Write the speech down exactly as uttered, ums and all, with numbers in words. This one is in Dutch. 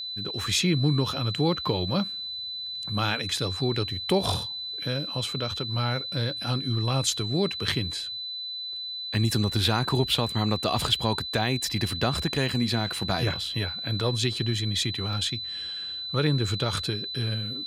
De officier moet nog aan het woord komen. Maar ik stel voor dat u toch eh, als verdachte maar eh, aan uw laatste woord begint. En niet omdat de zaak erop zat, maar omdat de afgesproken tijd die de verdachte kreeg in die zaak voorbij ja, was. Ja, en dan zit je dus in een situatie waarin de verdachte uh,